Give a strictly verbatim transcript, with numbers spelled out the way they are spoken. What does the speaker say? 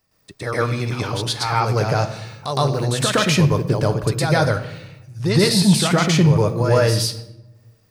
Airbnb hosts have like a, a little instruction book that they'll put together. This instruction book was